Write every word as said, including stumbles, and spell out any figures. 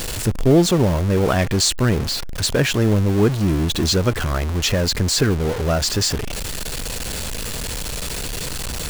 If the poles are long, they will act as springs, especially when the wood used is of a kind which has considerable elasticity.